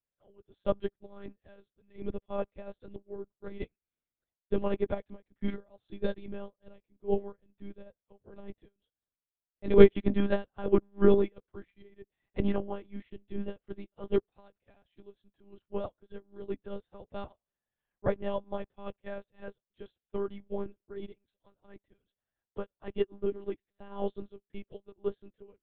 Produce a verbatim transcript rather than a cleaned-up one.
with the subject line as the name of the podcast and the word rating. Then when I get back to my computer, I'll see that email, and I can go over and do that over in iTunes. Anyway, if you can do that, I would really appreciate it. And you know what? You should do that for the other podcasts you listen to as well, because it really does help out. Right now, my podcast has just thirty-one ratings on iTunes, but I get literally thousands of people that listen to it